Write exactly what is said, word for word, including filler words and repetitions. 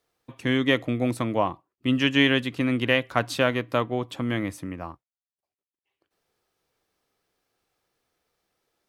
교육의 공공성과 민주주의를 지키는 길에 같이 하겠다고 천명했습니다.